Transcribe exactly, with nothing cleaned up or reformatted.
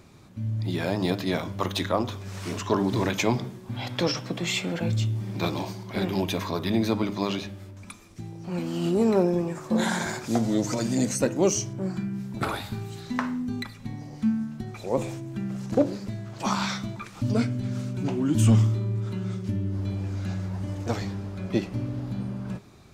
Я? Нет, я практикант. Ну, скоро буду врачом. Я тоже будущий врач. Да ну, а я думал, тебя в холодильник забыли положить. Ой, не, не надо меня в холодильник. Не будем в холодильник встать, можешь? А. Давай. Вот. Опа. На, на улицу. Давай, пей.